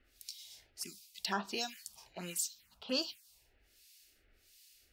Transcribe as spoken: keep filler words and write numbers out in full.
So potassium is K.